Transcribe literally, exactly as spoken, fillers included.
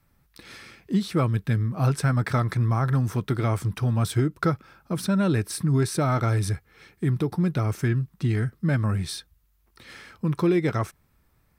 Ich war mit dem Alzheimer-kranken Magnum-Fotografen Thomas Höpker auf seiner letzten U S A-Reise im Dokumentarfilm Dear Memories. Und Kollege Raff